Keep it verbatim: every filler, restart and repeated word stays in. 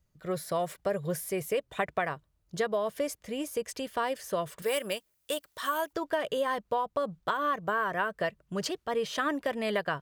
Microsoft पर गुस्से से फट पड़ा जब ऑफ़िस तीन सौ पैंसठ सॉफ़्टवेयर में एक फालतू का ए आई पॉपअप बार बार आकर मुझे परेशान करने लगा।